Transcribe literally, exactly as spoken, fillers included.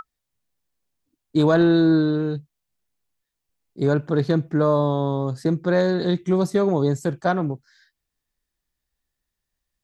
Igual, igual, por ejemplo, siempre el, el club ha sido como bien cercano, po.